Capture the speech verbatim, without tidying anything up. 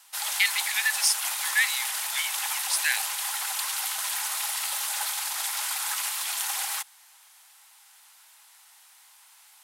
And because it's a smaller menu, please notice that.